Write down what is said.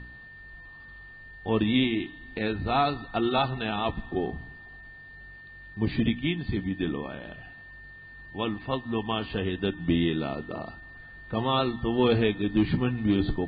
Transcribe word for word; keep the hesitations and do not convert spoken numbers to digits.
और ये एजाज अल्लाह ने आपको मुशरिकीन से भी दिलवाया है। वल फज़्लु मा शहिदत बिही अल-आदा, कमाल तो वो है कि दुश्मन भी उसको